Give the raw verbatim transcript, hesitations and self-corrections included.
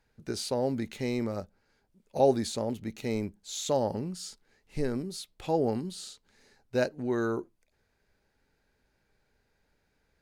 This psalm became, a, all these psalms became songs, hymns, poems that were